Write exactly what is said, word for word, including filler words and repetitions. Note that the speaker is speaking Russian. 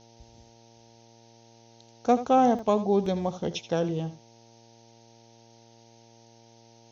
какая погода в махачкале